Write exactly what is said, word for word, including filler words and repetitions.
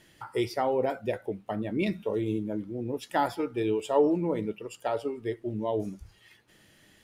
esa hora de acompañamiento, en algunos casos de dos a uno, en otros casos de uno a uno.